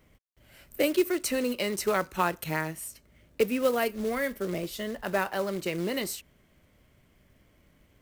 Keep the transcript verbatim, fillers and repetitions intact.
Thank you for tuning into our podcast. If you would like more information about L M J Ministries,